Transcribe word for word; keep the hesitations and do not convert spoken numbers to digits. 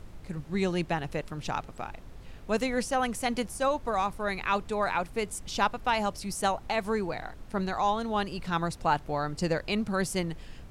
could really benefit from Shopify. Whether you're selling scented soap or offering outdoor outfits, Shopify helps you sell everywhere, from their all-in-one e-commerce platform to their in-person